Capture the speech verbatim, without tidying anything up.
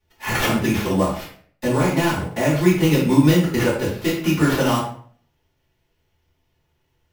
have something below. And right now, everything at Movement is up to fifty percent off.